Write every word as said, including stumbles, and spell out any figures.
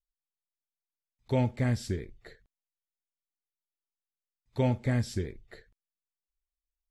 Caucasic, Caucasic.